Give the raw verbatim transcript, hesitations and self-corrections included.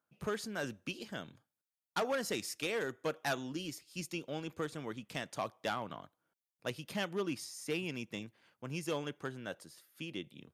person that's beat him. I wouldn't say scared, but at least he's the only person where he can't talk down on. Like, he can't really say anything when he's the only person that's defeated you.